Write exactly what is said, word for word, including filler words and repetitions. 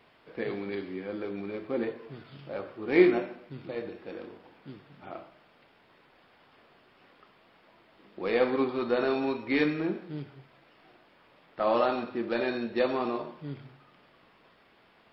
tey mu ne fii ëllëg mu ne fële waaye fu rëy nag lay dëkkale ko waaw wa yabrusu dana mu génn tawlan ci beneen jamono